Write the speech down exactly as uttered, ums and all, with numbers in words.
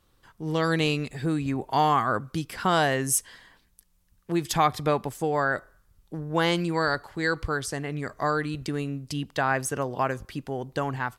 learning who you are, because we've talked about before, when you are a queer person and you're already doing deep dives that a lot of people don't have